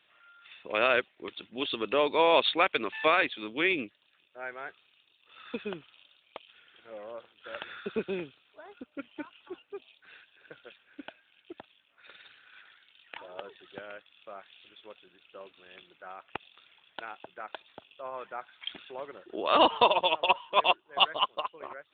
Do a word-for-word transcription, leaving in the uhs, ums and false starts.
I hope. It's a wuss of a dog. Oh, slap in the face with a wing. Hey, mate. Alright. Oh, that's a go. Fuck. I'm just watching this dog, man. The duck. Nah, the duck's. Oh, the duck's flogging it. Whoa! Oh, they're, they're wrestling, fully wrestling.